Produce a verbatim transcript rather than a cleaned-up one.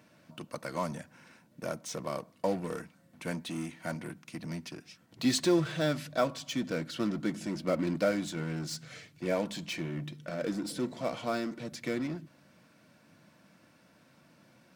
to Patagonia. That's about over twenty hundred kilometers. Do you still have altitude there? Because one of the big things about Mendoza is the altitude. Uh, is it still quite high in Patagonia?